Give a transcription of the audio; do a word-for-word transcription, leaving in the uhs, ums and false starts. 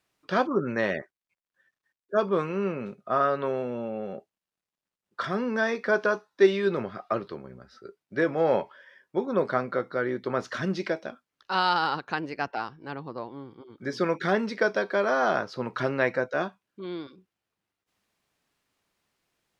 多分ね多分、あの、考え方っていうのも、はあると思います。でも、僕の感覚から言うと、まず感じ方。ああ、感じ方、なるほど。うんうんで、うん。その感じ方から、その考え方うん。